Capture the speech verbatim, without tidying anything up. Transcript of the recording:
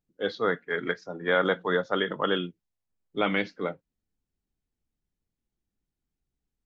eso de que le salía, le podía salir mal el, la mezcla.